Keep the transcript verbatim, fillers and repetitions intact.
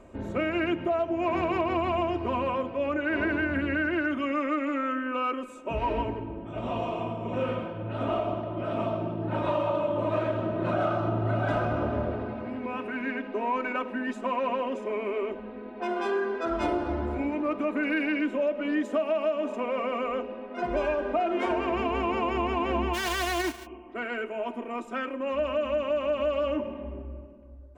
C'est à moi d'ordonner de leur sort. Vous m'avez donné la puissance, vous me devez obéissance, compagnons, j'ai votre serment.